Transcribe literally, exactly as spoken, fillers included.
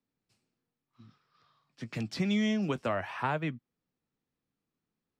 To continuing with our Have a